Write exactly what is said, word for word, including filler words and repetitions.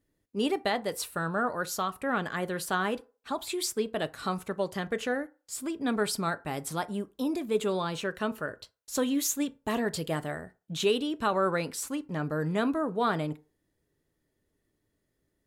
Need a bed that's firmer or softer on either side? Helps you sleep at a comfortable temperature? Sleep Number smart beds let you individualize your comfort, so you sleep better together. J D Power ranks Sleep Number number one in